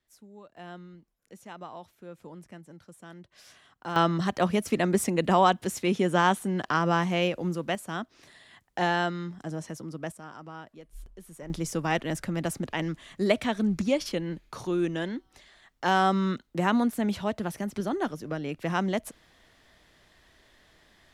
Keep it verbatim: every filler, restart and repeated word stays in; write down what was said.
Zu, ähm, ist ja aber auch für, für uns ganz interessant. Ähm, hat auch jetzt wieder ein bisschen gedauert, bis wir hier saßen, aber hey, umso besser. Ähm, also was heißt umso besser, aber jetzt ist es endlich soweit und jetzt können wir das mit einem leckeren Bierchen krönen. Ähm, wir haben uns nämlich heute was ganz Besonderes überlegt. Wir haben letzt